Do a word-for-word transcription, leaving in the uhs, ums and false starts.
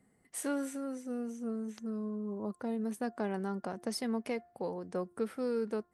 そうそうそうそうそう。わかります。だからなんか私も結構ドッグフード